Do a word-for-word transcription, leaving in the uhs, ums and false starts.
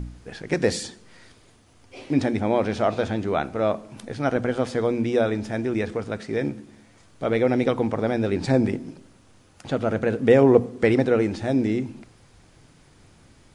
Aquest és un incendi famós, és Horta de Sant Joan, però és una represa el segon dia de l'incendi, el dia després de l'accident, per veure una mica el comportament de l'incendi. Veu el perímetre de l'incendi,